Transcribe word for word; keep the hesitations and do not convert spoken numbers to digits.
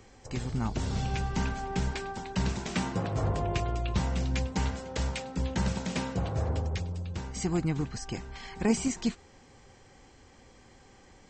Журнал. Сегодня в выпуске. Российский